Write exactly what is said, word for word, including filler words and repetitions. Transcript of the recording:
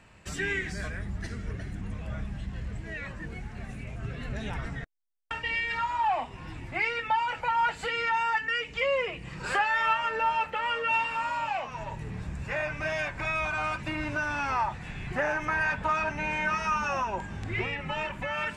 Η μόρφωση ανήκει σε όλο το λαό και με καραντίνα και με τον ιό. Η μόρφωση